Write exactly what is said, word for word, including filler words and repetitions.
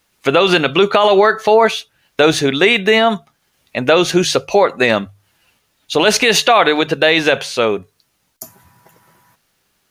for those in the blue-collar workforce, those who lead them, and those who support them. So let's get started with today's episode.